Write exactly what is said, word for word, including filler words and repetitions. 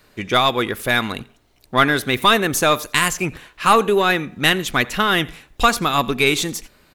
your job, or your family. Runners may find themselves asking, how do I manage my time plus my obligations